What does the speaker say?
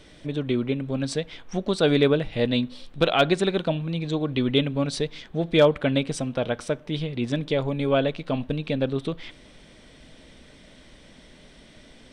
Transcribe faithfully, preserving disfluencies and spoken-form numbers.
में जो dividend bonus है वो कुछ अवेलेबल है नहीं, पर आगे चलकर कंपनी की जो डिविडेंड बोनस है वो पे आउट करने की क्षमता रख सकती है। रीज़न क्या होने वाला है कि कंपनी के अंदर दोस्तों